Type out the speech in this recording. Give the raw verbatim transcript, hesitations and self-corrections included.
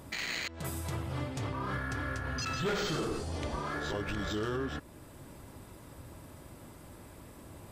Yes, sir. Sergeant Zares.